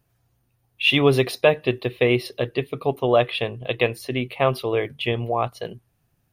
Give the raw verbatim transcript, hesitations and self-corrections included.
She was expected to face a difficult election against city councillor Jim Watson.